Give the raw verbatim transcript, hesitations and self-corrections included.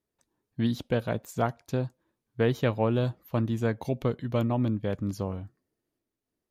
Wie ich bereits sagte, welche Rolle von dieser Gruppe übernommen werden soll.